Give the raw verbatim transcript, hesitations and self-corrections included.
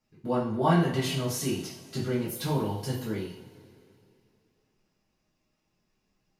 won one additional seat to bring its total to three.